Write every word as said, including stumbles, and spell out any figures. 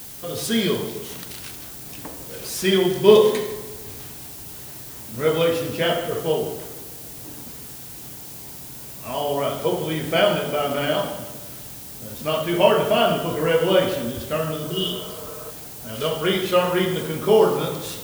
The seals, that sealed book, Revelation chapter four. All right, hopefully you found it by now. It's not too hard to find the book of Revelation. Just turn to the book. Now don't read, start reading the concordance.